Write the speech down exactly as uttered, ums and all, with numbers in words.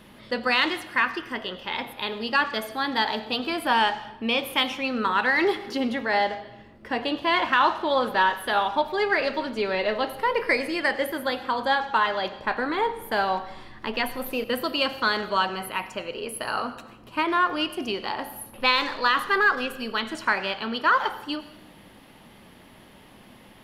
The brand is Crafty Cooking Kits, and we got this one that I think is a mid-century modern gingerbread cooking kit. How cool is that? So hopefully we're able to do it. It looks kind of crazy that this is like held up by like peppermint, so I guess we'll see. This will be a fun Vlogmas activity, so cannot wait to do this. Then last but not least, we went to Target and we got a few